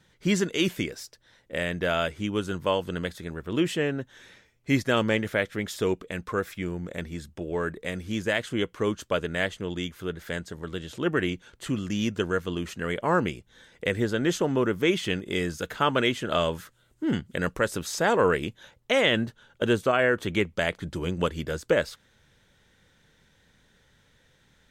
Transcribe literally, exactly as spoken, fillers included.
He's an atheist, and uh, he was involved in the Mexican Revolution. He's now manufacturing soap and perfume, and he's bored, and he's actually approached by the National League for the Defense of Religious Liberty to lead the Revolutionary Army. And his initial motivation is a combination of hmm, an impressive salary and a desire to get back to doing what he does best.